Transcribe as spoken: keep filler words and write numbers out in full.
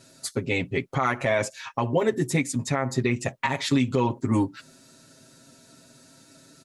for Game Pick Podcast. I wanted to take some time today to actually go through